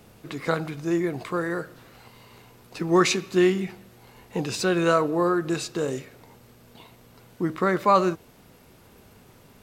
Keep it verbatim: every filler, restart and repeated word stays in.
to come to thee in prayer, to worship thee, and to study thy word this day. We pray, Father,